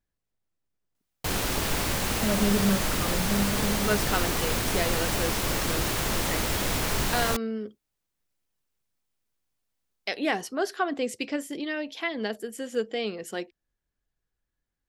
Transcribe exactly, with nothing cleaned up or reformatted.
Like maybe the most common things. Most common things. Yeah, yeah, that's what I was going to say. Um, yes, most common things because, you know, it can. That's this is the thing. It's like